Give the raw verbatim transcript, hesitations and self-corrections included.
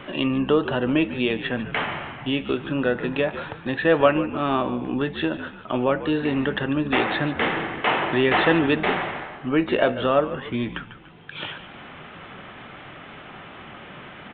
endothermic reaction. ये question गलत लग गया. नेक्स्ट है one which what is endothermic reaction? Reaction with which absorb heat.